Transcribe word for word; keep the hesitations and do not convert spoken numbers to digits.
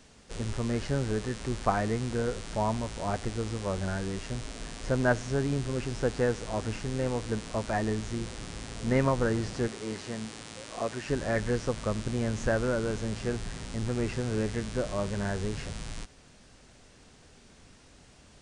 Information related to filing the form of articles of organization. Some necessary information such as official name of the of L L C, name of registered agent, official address of company, and several other essential information related to the organization.